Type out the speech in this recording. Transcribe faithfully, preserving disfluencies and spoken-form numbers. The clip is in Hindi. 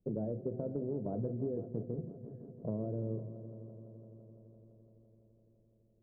तो गायक के साथ वो वादक भी अच्छे थे और